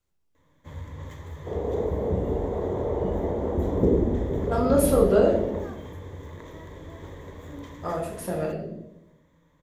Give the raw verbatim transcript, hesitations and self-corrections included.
Tam nasıldı? Aa, çok severim.